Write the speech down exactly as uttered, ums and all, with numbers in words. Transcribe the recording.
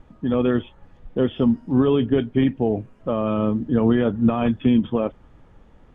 You know, there's there's some really good people. Um, you know, we had nine teams left